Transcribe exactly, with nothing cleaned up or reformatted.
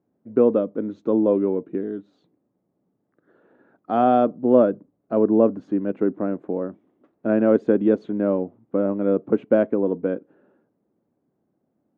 build up and just a logo appears. Uh, Blood. I would love to see Metroid Prime four. And I know I said yes or no, but I'm going to push back a little bit.